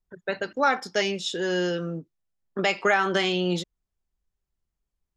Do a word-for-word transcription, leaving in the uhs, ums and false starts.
Espetacular, tu tens hum, background em